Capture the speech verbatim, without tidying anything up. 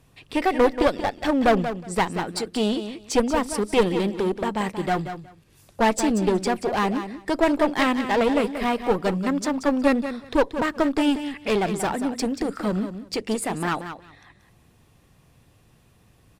khi các đối tượng đã thông đồng giả mạo chữ ký, chiếm đoạt số tiền lên tới ba mươi ba tỷ đồng. Quá trình điều tra vụ án, cơ quan công an đã lấy lời khai của gần năm trăm công nhân thuộc ba công ty để làm rõ những chứng từ khống, chữ ký giả mạo.